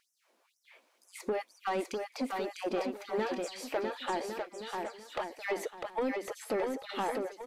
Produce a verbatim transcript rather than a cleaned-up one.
Where I anticipated nuts from the house, there is one third heart,